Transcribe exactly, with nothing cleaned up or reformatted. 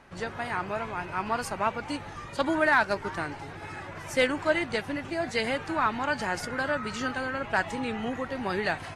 आमर सभापति सब बेले आग को था तेणुक डेफिनेटली जेहेतु आमर झारसुगुड़ार विजु जनता दल प्रार्थी मु गोटे महिला